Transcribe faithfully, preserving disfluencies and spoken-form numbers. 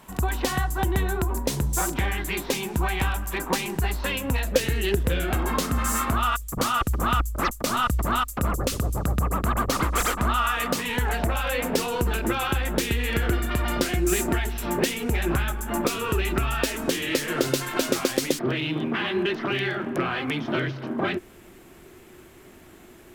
Bush Avenue. From Jersey scenes way out to Queens, they sing as millions do. My beer is right, golden dry beer. Friendly, freshening, and happily dry beer. Dry means clean and it's clear. Dry means thirst when